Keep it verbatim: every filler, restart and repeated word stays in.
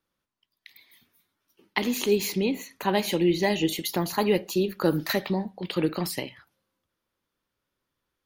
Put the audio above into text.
Alice Leigh Smith travaille sur l'usage de substances radioactives comme traitement contre le cancer.